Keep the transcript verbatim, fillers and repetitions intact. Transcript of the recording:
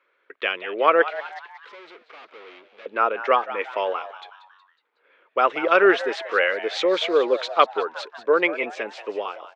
Put down your water cask, close it properly, that not a drop may fall out. While he utters this prayer, the sorcerer looks upwards, burning incense the while.